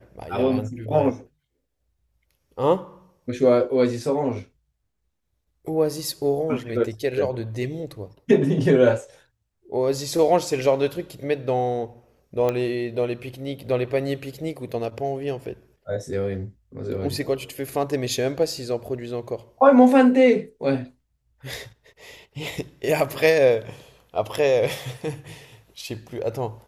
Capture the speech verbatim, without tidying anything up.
Bah, il y Ah a ouais, moi, rien de je suis plus vrai. orange. Hein? Moi, je suis o- Oasis orange. Oasis Non, je orange, mais rigole, t'es s'il te quel genre plaît. de démon, toi? C'est dégueulasse. Oasis orange, c'est le genre de truc qui te mettent dans, dans les, dans les pique-niques, dans les paniers pique-nique où t'en as pas envie, en fait. Ouais, c'est horrible. Ouais, c'est Ou horrible. c'est quand tu te fais feinter, mais je sais même pas s'ils en produisent encore. Oh, ils m'ont fanté! Ouais. Et après, euh, après, euh, je sais plus. Attends.